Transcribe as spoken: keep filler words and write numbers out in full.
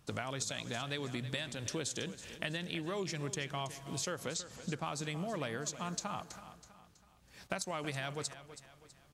The valley sank down, they would be bent and twisted, and then erosion would take off the surface, depositing more layers on top. That's why we have what's